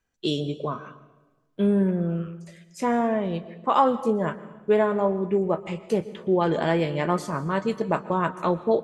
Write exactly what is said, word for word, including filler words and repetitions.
เองดีกว่าอืมใช่เพราะเอาจริงๆอะเวลาเราดูแบบแพ็กเกจทัวร์หรืออะไรอย่างเงี้ยเราสามารถที่จะแบบว่าเอาพวก